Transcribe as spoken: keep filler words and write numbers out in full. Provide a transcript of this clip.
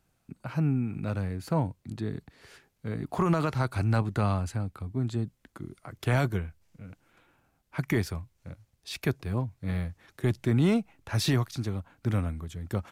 한 나라에서 이제 코로나가 다 갔나 보다 생각하고 이제 그 개학을 학교에서 시켰대요. 예. 그랬더니 다시 확진자가 늘어난 거죠. 그러니까